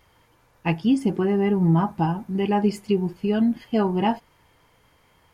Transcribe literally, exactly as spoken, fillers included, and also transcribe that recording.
Aquí se puede ver un mapa de la distribución geográfica.